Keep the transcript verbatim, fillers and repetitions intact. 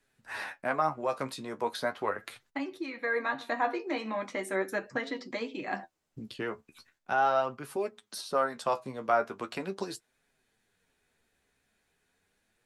Emma, welcome to New Books Network. Thank you very much for having me, Morteza. It's a pleasure to be here. Thank you. Uh, before starting talking about the book, can you please